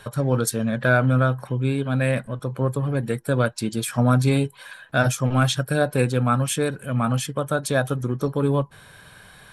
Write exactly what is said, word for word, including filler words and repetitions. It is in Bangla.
কথা বলেছেন, এটা আমরা খুবই মানে ওতপ্রোতভাবে দেখতে পাচ্ছি যে সমাজে আহ, সময়ের সাথে সাথে যে মানুষের মানসিকতার যে এত দ্রুত পরিবর্তন